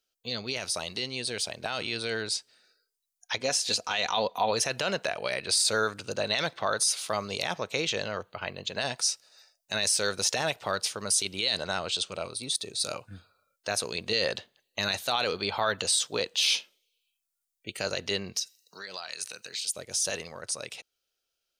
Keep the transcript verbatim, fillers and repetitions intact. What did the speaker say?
you know, we have signed in users, signed out users. I guess just I always had done it that way. I just served the dynamic parts from the application or behind Nginx, and I served the static parts from a C D N, and that was just what I was used to. So mm. that's what we did. And I thought it would be hard to switch because I didn't realize that there's just like a setting where it's like,